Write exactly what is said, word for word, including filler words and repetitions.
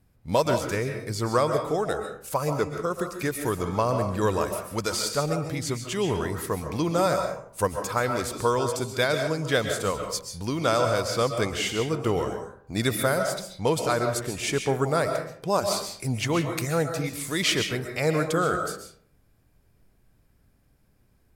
Mother's Day is around the corner. Find the perfect gift for the mom in your life with a stunning piece of jewelry from Blue Nile. From timeless pearls to dazzling gemstones, Blue Nile has something she'll adore. Need it fast? Most items can ship overnight. Plus, enjoy guaranteed free shipping and returns.